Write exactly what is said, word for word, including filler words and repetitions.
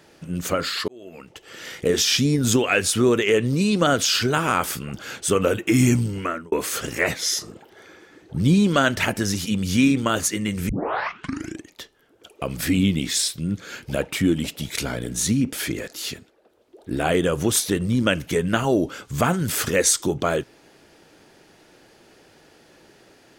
verschont. Es schien so, als würde er niemals schlafen, sondern immer nur fressen. Niemand hatte sich ihm jemals in den Weg gestellt. Am wenigsten natürlich die kleinen Seepferdchen. Leider wusste niemand genau, wann Fresco bald